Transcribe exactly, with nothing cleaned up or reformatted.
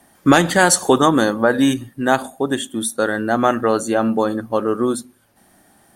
من که از خدامه ولی نه خودش دوست داره نه من راضیم با این حال و روز